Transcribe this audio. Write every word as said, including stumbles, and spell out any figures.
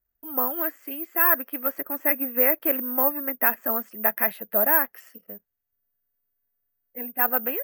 Mão assim, sabe, que você consegue ver aquele movimentação, assim, da caixa torácica. Ele estava bem